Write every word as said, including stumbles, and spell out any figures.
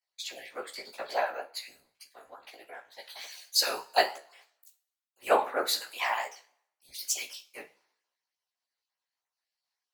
Too much roasted, it comes out about two, two point one kilograms. So, uh, the old roaster that we had, we used to take, it,